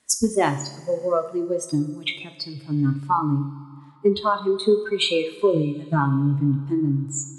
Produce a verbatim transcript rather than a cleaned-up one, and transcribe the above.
possessed of a worldly wisdom which kept him from that folly, and taught him to appreciate fully the value of independence.